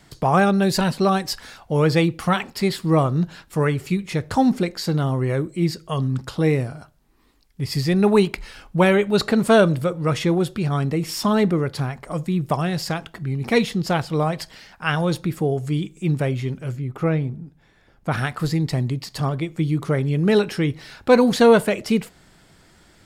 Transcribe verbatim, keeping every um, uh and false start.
spy on no satellites or as a practice run for a future conflict scenario is unclear. This is in the week where it was confirmed that Russia was behind a cyber attack of the Viasat communication satellite hours before the invasion of Ukraine. The hack was intended to target the Ukrainian military, but also affected